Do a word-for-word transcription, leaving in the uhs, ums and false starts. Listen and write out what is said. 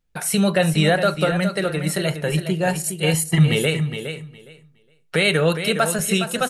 Máximo candidato actualmente, lo que dicen las estadísticas, es Dembélé. Pero, ¿qué pasa si, qué pasa